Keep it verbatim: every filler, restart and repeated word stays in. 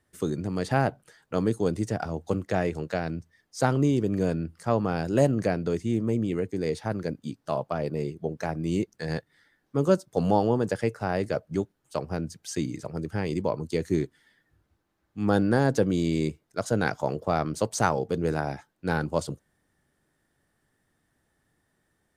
ฝืนธรรมชาติเราไม่ควรที่จะเอากลไกของการสร้างหนี้เป็นเงินเข้ามาเล่นกันโดยที่ไม่มี regulation กันอีกต่อไปในวงการนี้นะฮะมันก็ผมมองว่ามันจะคล้ายๆกับยุคสองพันสิบสี่ สองพันสิบห้าอย่างที่บอกเมื่อกี้คือมันน่าจะมีลักษณะของความซบเซาเป็นเวลานานพอสมควร